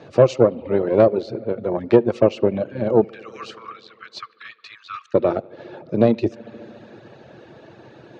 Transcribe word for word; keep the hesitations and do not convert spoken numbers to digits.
First one, really, that was the, the one. Get the first one, uh, opened the doors for us. We had some great teams after that. The ninety-th